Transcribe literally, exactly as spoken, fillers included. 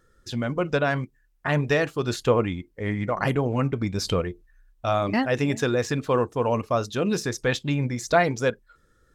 Remember that I'm I'm there for the story. Uh, you know, I don't want to be the story. Um, yeah, I think yeah. it's a lesson for for all of us journalists, especially in these times, that